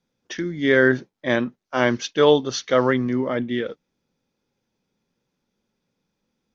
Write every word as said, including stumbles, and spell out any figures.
Two years and I'm still discovering new ideas.